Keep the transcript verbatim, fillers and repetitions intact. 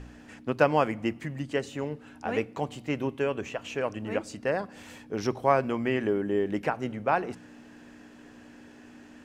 notamment avec des publications, avec oui. quantité d'auteurs, de chercheurs, d'universitaires. Oui. Je crois nommer le, les, les carnets du bal.